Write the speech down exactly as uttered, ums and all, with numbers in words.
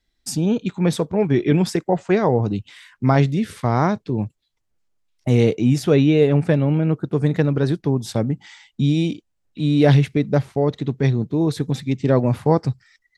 sim e começou a promover. Eu não sei qual foi a ordem, mas de fato, é, isso aí é um fenômeno que eu tô vendo que é no Brasil todo, sabe? E, e a respeito da foto que tu perguntou, se eu consegui tirar alguma foto,